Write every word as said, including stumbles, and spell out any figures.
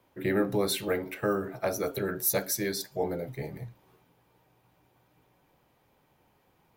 GamerBliss ranked her as the third sexiest woman of gaming.